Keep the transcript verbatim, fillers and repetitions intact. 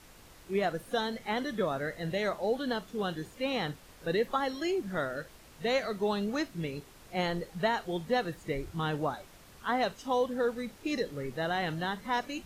We have a son and a daughter, and they are old enough to understand, but if I leave her, they are going with me, and that will devastate my wife. I have told her repeatedly that I am not happy